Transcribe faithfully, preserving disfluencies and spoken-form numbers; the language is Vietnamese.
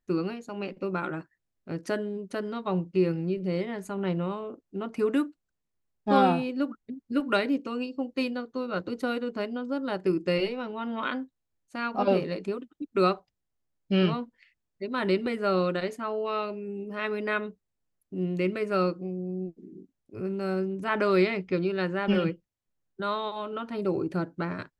tướng ấy, xong mẹ tôi bảo là ờ, chân chân nó vòng kiềng như thế là sau này nó nó thiếu đức. À, Tôi lúc lúc đấy thì tôi nghĩ không tin đâu, tôi bảo tôi chơi tôi thấy nó rất là tử tế và ngoan ngoãn, sao có thể ừ, lại thiếu đức được, đúng ừ, không? Thế mà đến bây giờ đấy, sau um, hai mươi năm, ừm, đến bây giờ ừm, ừ, ra đời ấy, kiểu như là ra ừ, đời nó nó thay đổi thật bà ạ.